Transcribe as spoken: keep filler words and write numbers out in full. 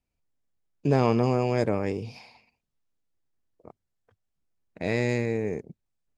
Não, não é um herói. É.